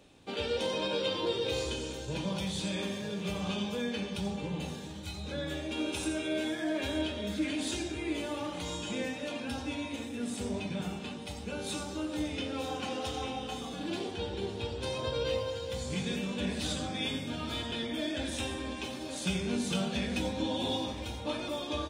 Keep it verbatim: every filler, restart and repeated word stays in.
Sin saber cómo